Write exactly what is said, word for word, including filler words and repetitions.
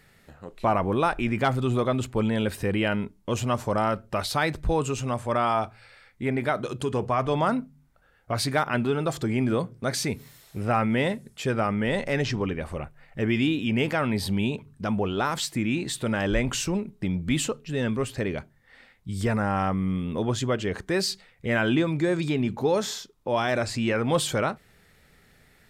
Okay. Πάρα πολλά. Ειδικά φέτος το κάνω πολύ ελευθερία όσον αφορά τα side pods, όσον αφορά γενικά το, το, το πάτωμα. Βασικά, αν το είναι το αυτοκίνητο, εντάξει, δαμέ και δαμέ, δεν έχει πολύ διαφορά. Επειδή οι νέοι κανονισμοί ήταν πολλά αυστηροί στο να ελέγξουν την πίσω και την εμπρός πτέρυγα. Για να, όπως είπα και χτες, ένα λίγο πιο ευγενικός ο αέρας, η ατμόσφαιρα.